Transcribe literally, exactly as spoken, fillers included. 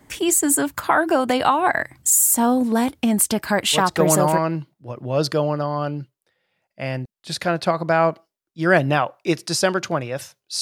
pieces of cargo they are. So let Instacart shoppers What's going over- on, what was going on, and just kind of talk about year end. Now, it's December twentieth,